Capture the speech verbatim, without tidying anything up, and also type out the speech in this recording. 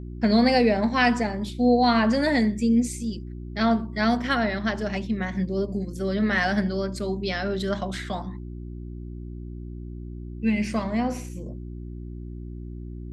很多那个原画展出，哇，真的很精细。然后然后看完原画之后还可以买很多的谷子，我就买了很多的周边啊，因为我觉得好爽，对，爽的要死。